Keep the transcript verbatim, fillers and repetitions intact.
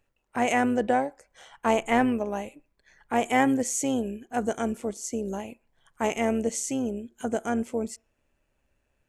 I am the dark, I am the light. I am the scene of the unforeseen light. I am the scene of the unforeseen